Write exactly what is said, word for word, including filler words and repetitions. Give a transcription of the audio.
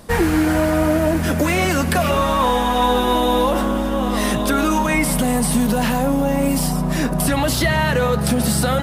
We'll go through the wastelands, through the highways, till my shadow turns to sun.